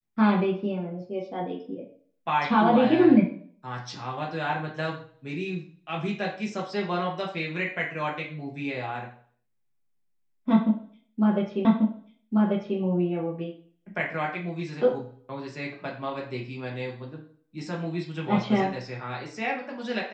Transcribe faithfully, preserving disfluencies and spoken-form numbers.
हाँ देखी है, मैंने शेरशाह देखी है। पार्ट छावा टू देखी आया है। तुमने? हाँ छावा तो यार मतलब मेरी अभी तक की सबसे one of the favourite patriotic movie है यार। बहुत अच्छी बहुत अच्छी मूवी है वो भी। पेट्रियाटिक मूवीज जैसे तो खूब देखता हूँ, जैसे एक पद्मावत देखी मैंने, मतलब ये सब मूवीज मुझे बहुत अच्छा। पसंद है। ऐसे हाँ इससे यार मतलब मुझे लगता